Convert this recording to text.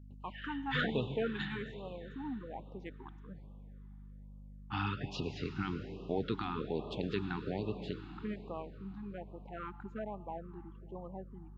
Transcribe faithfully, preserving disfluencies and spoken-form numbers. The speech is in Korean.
악한 사람이 대하면 할수록 상황이 너무 악해질 것 같아. 아, 그치, 그치. 그럼 모두가 뭐 전쟁 나고 하겠지. 그러니까 전쟁 나고 다 그 사람 마음대로 조정을 할 테니까.